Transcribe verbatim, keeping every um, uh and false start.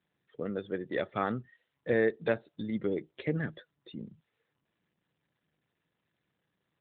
Freunde, das werdet ihr erfahren, äh, das liebe Kennert-Team.